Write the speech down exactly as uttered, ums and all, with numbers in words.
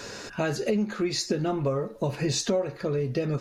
has increased the number of historically demographic